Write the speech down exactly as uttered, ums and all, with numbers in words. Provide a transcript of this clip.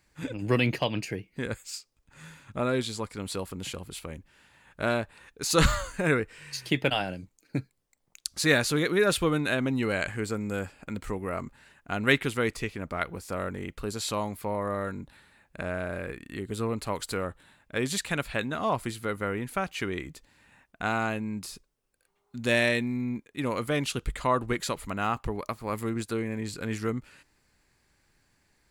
Running commentary. Yes. I know he's just looking at himself in the shelf. It's fine. Uh, so, anyway. Just keep an eye on him. So, yeah, so we get, we get this woman, uh, Minuet, who's in the in the programme. And Riker's very taken aback with her, and he plays a song for her, and uh, he goes over and talks to her. And he's just kind of hitting it off. He's very, very infatuated. And then, you know, eventually Picard wakes up from a nap or whatever he was doing in his in his room.